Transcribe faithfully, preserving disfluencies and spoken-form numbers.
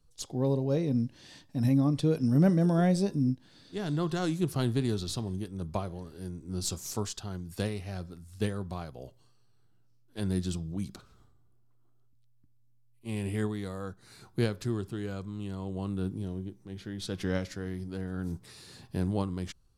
squirrel it away and, and hang on to it and remember, memorize it. And yeah, no doubt you can find videos of someone getting the Bible and this is the first time they have their Bible and they just weep. And here we are. We have two or three of them, you know, one to, you know, make sure you set your ashtray there and, and one to make sure